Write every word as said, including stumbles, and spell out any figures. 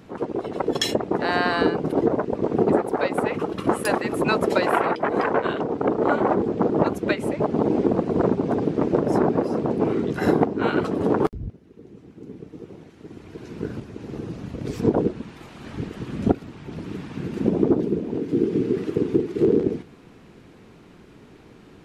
And is it spicy? He said it's not spicy. Not spicy?